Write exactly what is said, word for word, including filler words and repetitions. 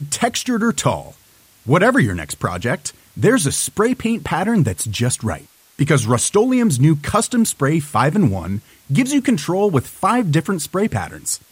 textured or tall. Whatever your next project, there's a spray paint pattern that's just right. Because Rust-Oleum's new Custom Spray five in one gives you control with five different spray patterns.